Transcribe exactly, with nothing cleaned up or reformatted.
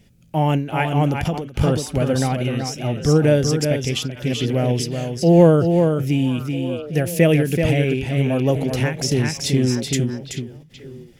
on on, on the public on the purse, public whether or not it is Alberta's expectation to clean up these wells, wells or, or the, the their failure, their failure to pay, to pay more local more taxes, taxes to, to, to, to